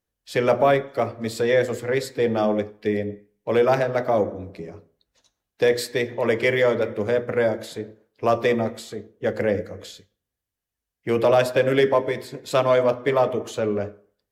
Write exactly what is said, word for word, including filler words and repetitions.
sillä paikka, missä Jeesus ristiinnaulittiin, oli lähellä kaupunkia. Teksti oli kirjoitettu hebreaksi, latinaksi ja kreikaksi. Juutalaisten ylipapit sanoivat Pilatukselle,